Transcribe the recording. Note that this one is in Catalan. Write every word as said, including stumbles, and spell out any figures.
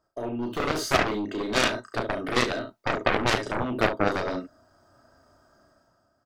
El motor estava inclinat cap enrere per permetre un capó davanter.